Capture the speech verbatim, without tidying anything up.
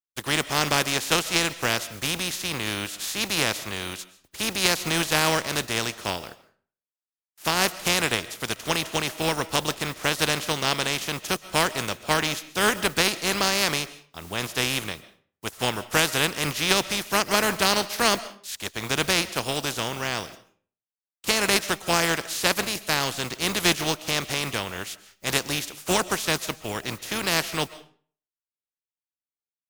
Agreed upon by the Associated Press, B B C News, C B S News, P B S NewsHour, and the Daily Caller. Five candidates for the twenty twenty-four Republican presidential nomination took part in the party's third debate in Miami on Wednesday evening, with former president and G O P frontrunner Donald Trump skipping the debate to hold his own rally. Candidates required seventy thousand individual campaign donors and at least four percent support in two national